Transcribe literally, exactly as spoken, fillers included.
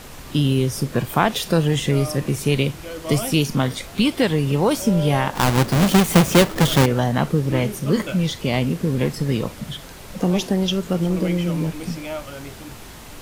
И Супер Фадж тоже еще есть в этой серии. То есть есть мальчик Питер и его семья, а вот у них есть соседка Шейла, она появляется в их книжке, а они появляются в ее книжке. Потому что они живут в одном доме.